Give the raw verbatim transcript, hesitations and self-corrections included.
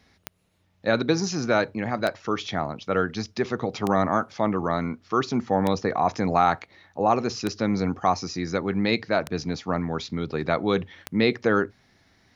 Yeah, the businesses that, you know, have that first challenge, that are just difficult to run, aren't fun to run, first and foremost, they often lack a lot of the systems and processes that would make that business run more smoothly, that would make their